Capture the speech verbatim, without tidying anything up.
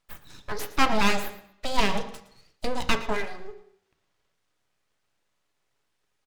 to stabilize the egg in the aquarium.